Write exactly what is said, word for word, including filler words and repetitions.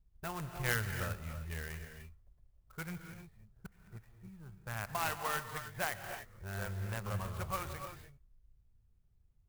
No one cares about you, Jerry. Couldn't... If he's as bad... My words exact. Uh, never mind. Supposing...